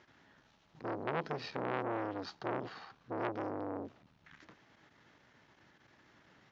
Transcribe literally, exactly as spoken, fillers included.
Вот и все, Ростов-на-Дону.